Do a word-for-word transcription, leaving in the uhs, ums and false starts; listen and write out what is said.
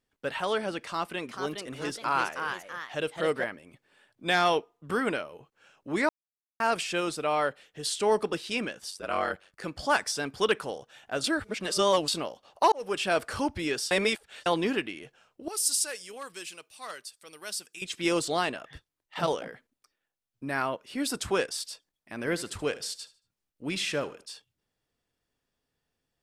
but Heller has a confident, confident glint in his, eye, his eye, head of head programming. Of now, Bruno, we all have shows that are historical behemoths, that are complex and political, as all of which have copious male nudity. What's to set your vision apart from the rest of H B O's lineup? Heller. Now, here's the twist, and there is a twist. We show it.